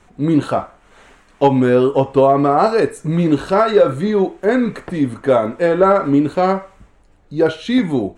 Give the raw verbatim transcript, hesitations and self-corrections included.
מנחה. אומר אותו עם הארץ, מנחה יביאו אין כתיב כאן, אלא מנחה ישיבו.